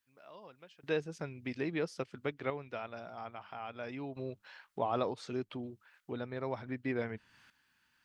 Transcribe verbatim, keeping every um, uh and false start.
اه المشهد ده اساسا بتلاقيه بيأثر في الباك جراوند على على على يومه وعلى اسرته، ولما يروح البيت بيعمل إيه.